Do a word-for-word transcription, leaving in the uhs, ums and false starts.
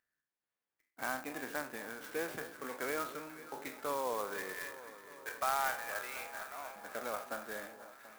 Ah, qué interesante. Ustedes, por lo que veo, son un poquito de, de pan, de harina, ¿no? Meterle bastante